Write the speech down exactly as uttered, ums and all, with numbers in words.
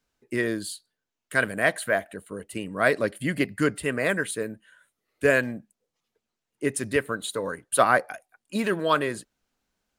is kind of an X factor for a team, right? Like if you get good Tim Anderson, then it's a different story. So I, I either one is